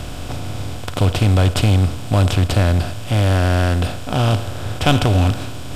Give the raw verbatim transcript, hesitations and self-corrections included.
Go team by team, one through ten, and uh, ten to one.